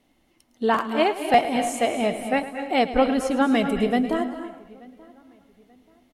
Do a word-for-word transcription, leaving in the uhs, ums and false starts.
La F S F è progressivamente diventata